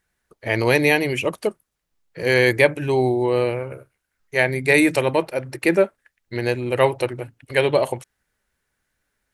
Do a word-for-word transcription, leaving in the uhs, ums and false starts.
عنوان يعني مش اكتر. آه، جاب له آه، يعني جاي طلبات قد كده من الراوتر ده، جاله بقى